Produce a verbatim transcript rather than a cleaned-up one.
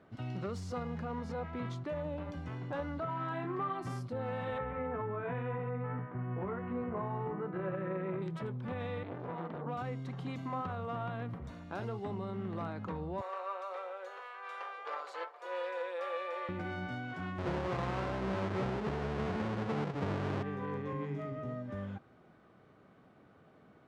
The sun comes up each day, and I must stay away, working all the day to pay for the right to keep my life, and a woman like a wife. Does it pay? For I never knew the day.